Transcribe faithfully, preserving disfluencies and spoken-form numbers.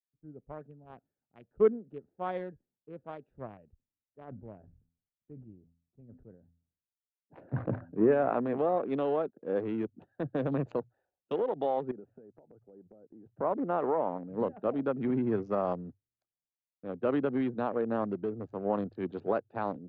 through the parking lot. I couldn't get fired if I tried. God bless. Big E, king of Twitter. Yeah, I mean, well, you know what? Uh, he, I mean, it's a, it's a little ballsy to say publicly, but he's probably not wrong. I mean, look, W W E is, um, you know, W W E is not right now in the business of wanting to just let talent